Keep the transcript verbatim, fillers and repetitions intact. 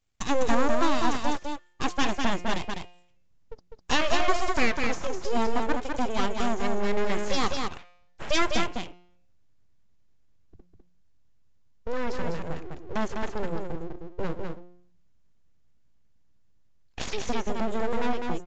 Entonces, espera, espera, espera. Hemos estado sintiendo porque quería alguien en una sierra. Fíjate. No, eso no es verdad. Eso es verdad. No, no. Sí, sí, sí, yo no me